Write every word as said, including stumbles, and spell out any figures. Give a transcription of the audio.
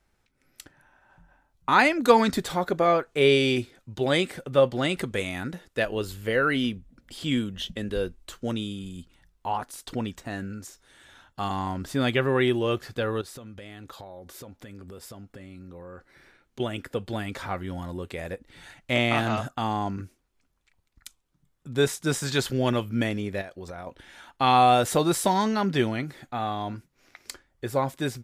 I am going to talk about a blank, the blank band that was very huge in the twenty aughts, twenty tens. Um, seemed like everywhere you looked, there was some band called something the something or blank the blank, however you want to look at it. And uh-huh. um, this this is just one of many that was out. Uh, so the song I'm doing um, is off this